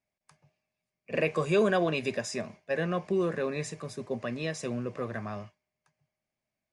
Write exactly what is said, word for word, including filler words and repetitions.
Recogió una bonificación, pero no pudo reunirse con su compañía según lo programado.